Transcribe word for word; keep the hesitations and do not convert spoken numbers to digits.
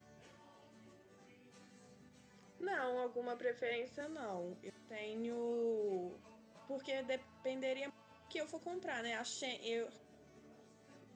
Não, alguma preferência não. Eu tenho... Porque dependeria do que eu for comprar, né? A Shein, eu...